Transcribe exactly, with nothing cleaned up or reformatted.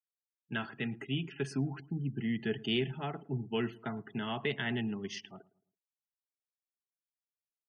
Nach dem Krieg versuchten die Brüder Gerhard und Wolfgang Knabe einen Neustart.